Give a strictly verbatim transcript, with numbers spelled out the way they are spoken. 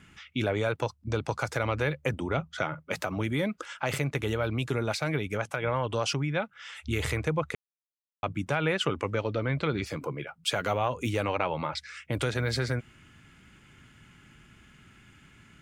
Y la vida del, post, del podcaster amateur es dura, o sea, está muy bien. Hay gente que lleva el micro en la sangre y que va a estar grabando toda su vida, y hay gente pues que las vitales o el propio agotamiento le dicen, pues mira, se ha acabado y ya no grabo más. Entonces, en ese sentido,